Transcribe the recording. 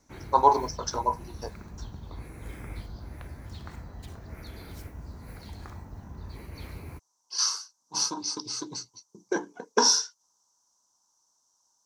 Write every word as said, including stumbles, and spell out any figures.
انا برضه ما اتفرجش على مارفل دي.